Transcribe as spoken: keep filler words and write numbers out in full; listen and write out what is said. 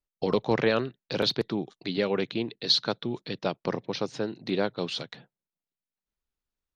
Orokorrean, errespetu gehiagorekin eskatu eta proposatzen dira gauzak.